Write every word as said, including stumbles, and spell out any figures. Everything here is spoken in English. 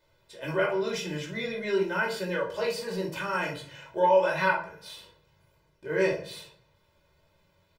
And revolution is really, really nice, and there are places and times where all that happens. There is.